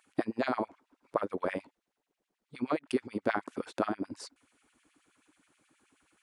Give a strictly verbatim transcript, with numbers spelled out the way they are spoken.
And now, by the way, you might give me back those diamonds.